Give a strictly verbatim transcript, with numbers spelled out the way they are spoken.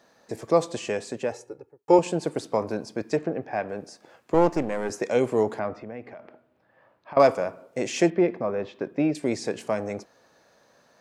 for Gloucestershire suggests that the proportions of respondents with different impairments broadly mirrors the overall county makeup. However, it should be acknowledged that these research findings